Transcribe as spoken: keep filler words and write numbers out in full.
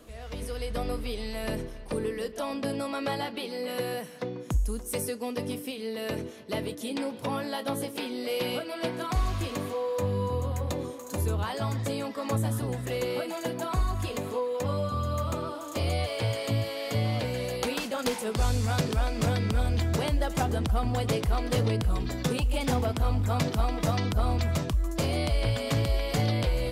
Cœur isolé dans nos villes, coule le temps de nos mains malhabiles. Toutes ces secondes qui filent, la vie qui nous prend là dans ses filets. Prenons le temps qu'il faut, tout se ralentit, on commence à souffler. Prenons le temps qu'il faut, hey. We don't need to run, run, run, run, run. When the problem come, where they come, they will come. We can overcome, come, come, come, come.